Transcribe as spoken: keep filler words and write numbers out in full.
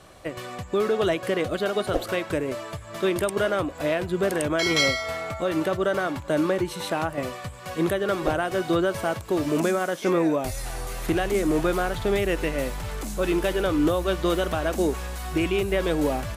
वो वीडियो को लाइक करें और चैनल को सब्सक्राइब करें। तो इनका पूरा नाम अयान जुबैर रहमानी है और इनका पूरा नाम तन्मय ऋषि शाह है। इनका जन्म बारह अगस्त दो हज़ार सात को मुंबई महाराष्ट्र में हुआ। फिलहाल ये मुंबई महाराष्ट्र में ही रहते हैं और इनका जन्म नौ अगस्त दो हज़ार बारह को दिल्ली इंडिया में हुआ।